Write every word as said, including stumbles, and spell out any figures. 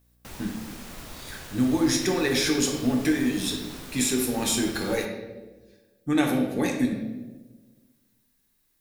Nous rejetons les choses honteuses qui se font en secret. Nous n'avons point une